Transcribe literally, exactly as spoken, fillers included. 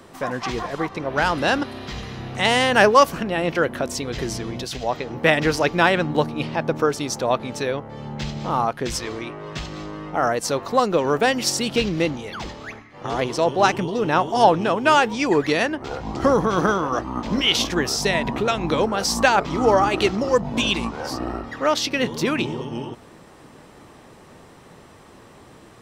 energy of everything around them. And I love when I enter a cutscene with Kazooie just walking, and Banjo's like not even looking at the person he's talking to. Aw, Kazooie. Alright, so Klungo, revenge-seeking minion. Alright, he's all black and blue now. Oh no, not you again! Her her her! Mistress said Klungo must stop you or I get more beatings. What else is she gonna do to you?